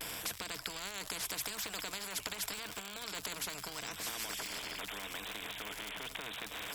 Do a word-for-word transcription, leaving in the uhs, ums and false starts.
per actuar aquest estiu, sinó que a més després triguen molt de temps en cobrar. Ah, molt, naturalment, sí. Això, això està,